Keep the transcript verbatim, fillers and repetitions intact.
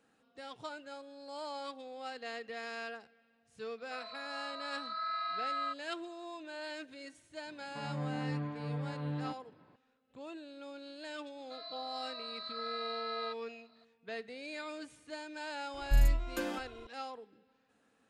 اتخذ الله ولدا سبحانه بل له ما في السماوات والأرض كل له قانتون بديع السماوات والأرض